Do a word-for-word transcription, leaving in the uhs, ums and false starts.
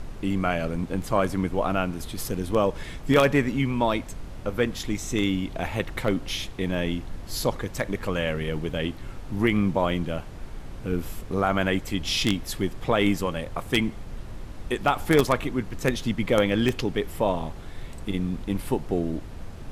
email and, and ties in with what Ananda's just said as well. The idea that you might eventually see a head coach in a soccer technical area with a ring binder of laminated sheets with plays on it, I think it, that feels like it would potentially be going a little bit far in, in football